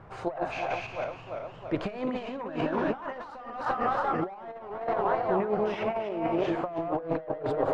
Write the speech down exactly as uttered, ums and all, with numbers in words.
flesh, became human, not as some, some, some wild, new change from the way God was before.